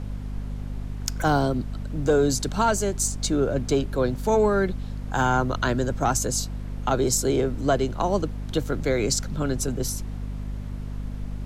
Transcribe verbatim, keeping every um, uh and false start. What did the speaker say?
um, those deposits to a date going forward. Um, I'm in the process, obviously, of letting all the different various components of this